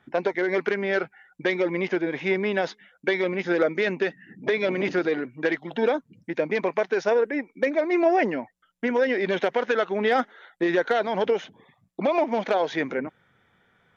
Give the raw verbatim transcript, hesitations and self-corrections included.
tanto que venga el Premier, venga el Ministro de Energía y Minas, venga el Ministro del Ambiente, venga el Ministro de, de Agricultura, y también por parte de Saber, venga el mismo dueño, mismo dueño, y nuestra parte de la comunidad, desde acá, ¿no? Nosotros, como hemos mostrado siempre, ¿no?